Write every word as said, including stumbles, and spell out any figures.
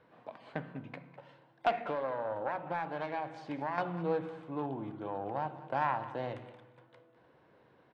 Eccolo, guardate ragazzi quando è fluido, guardate.